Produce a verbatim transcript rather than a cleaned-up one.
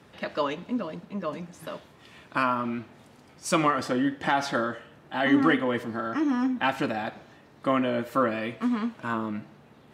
kept going and going and going. So, um, somewhere. So you pass her, uh, you mm-hmm. break away from her. Mm-hmm. After that, going to Foray. Mm-hmm. Um,